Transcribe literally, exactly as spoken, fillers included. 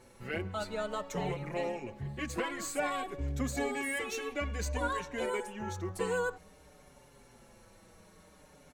Vent to unroll. It's very sad to see the ancient and distinguished girl that used to be.